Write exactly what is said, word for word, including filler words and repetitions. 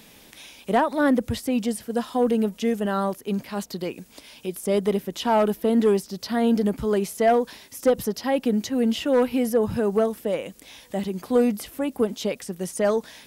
It outlined the procedures for the holding of juveniles in custody. It said that if a child offender is detained in a police cell, steps are taken to ensure his or her welfare. That includes frequent checks of the cell